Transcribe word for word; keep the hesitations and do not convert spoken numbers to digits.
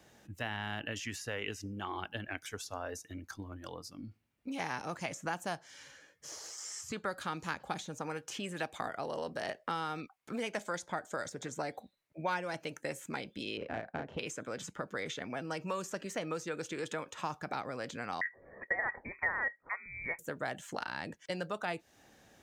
that, as you say, is not an exercise in colonialism. Yeah. Okay. So that's a super compact question. So I'm going to tease it apart a little bit. Um, let me take the first part first, which is like, why do I think this might be a, a case of religious appropriation when, like most, like you say, most yoga studios don't talk about religion at all? It's a red flag. In the book, I